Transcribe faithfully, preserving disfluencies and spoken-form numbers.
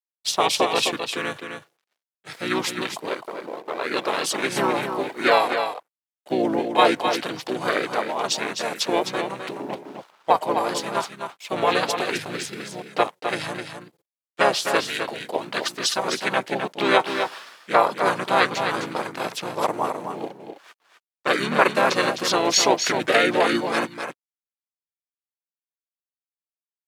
sotasyttynyt. Ehkä just niin kuin jotain sellaisia ja kuuluu aikuisten puheita vaan siitä, että Suomeen on tullut pakolaisina somaliasta ihmisiä, mutta eihän tässä kontekstissa ole ikinä puhuttu ja ja käynyt aikuisena ymmärtää, että se on varmaan ollut. Tai ymmärtää sen, että se on shokki, mitä ei voi ymmärtää.